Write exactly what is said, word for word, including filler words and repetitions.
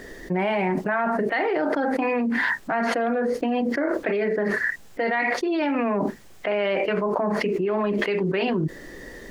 né? Nossa, até eu tô assim, achando assim, surpresa. Será que é, eu vou conseguir um emprego bem